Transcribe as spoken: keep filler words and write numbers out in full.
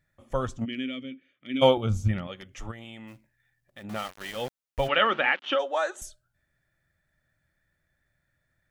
the first minute of it. I know it was, you know, like a dream and not real. But whatever that show was,